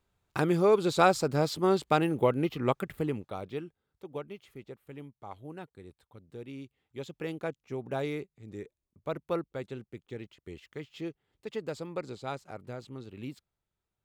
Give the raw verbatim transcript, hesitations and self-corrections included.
أمہِ ہٲو زٕساس سدہَ ہَس منٛز پنٕنۍ گۄڈٕنِچ لۄکٕٹ فِلم کاجل تہٕ گۄڈٕنِچ فیچر فِلم پاہونا کٔرِتھ خۄددٲری، یۄسہٕ پرینکا چوپڑاہہِ ہِنٛدِ پرپل پیبل پکچرٕچ پیشکش چھِ تہٕ چھےٚ دسمبر زٕساس اردَہ ہَس منٛز ریلیز۔